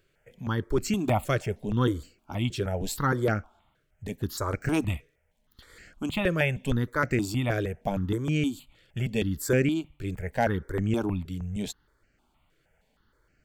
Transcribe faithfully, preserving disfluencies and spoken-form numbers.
mai puțin de a face cu noi aici în Australia decât s-ar crede. În cele mai întunecate zile ale pandemiei, liderii țării, printre care premierul din New